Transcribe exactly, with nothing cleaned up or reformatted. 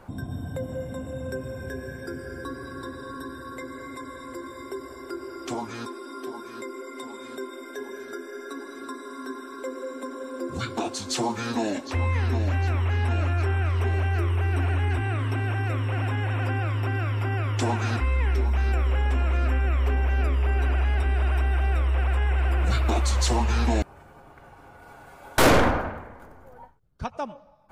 खत्म।